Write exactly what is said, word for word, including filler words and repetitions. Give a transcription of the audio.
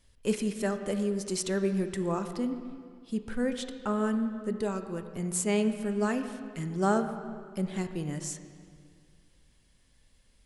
If he felt that he was disturbing her too often, he perched on the dogwood and sang for life and love and happiness.